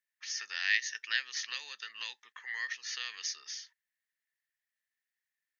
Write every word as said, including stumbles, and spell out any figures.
subsidized at levels lower than local commercial services.